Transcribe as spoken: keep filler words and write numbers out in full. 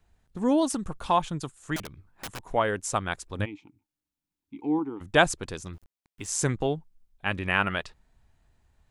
The rules and precautions of freedom have required some explanation. The order of despotism is simple and inanimate.